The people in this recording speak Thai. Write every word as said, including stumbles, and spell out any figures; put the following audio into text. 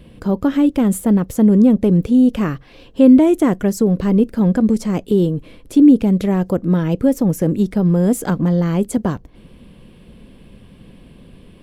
เขาก็ให้การสนับสนุนอย่างเต็มที่ค่ะเห็นได้จากกระทรวงพาณิชย์ของกัมพูชาเองที่มีการตรากฎหมายเพื่อส่งเสริมอีคอมเมิร์ซออกมาหลายฉบับ